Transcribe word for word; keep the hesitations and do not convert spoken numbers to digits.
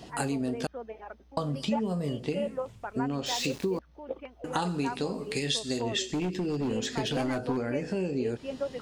alimentar continuamente nos sitúa en un ámbito que es del Espíritu de Dios, que es la naturaleza de Dios,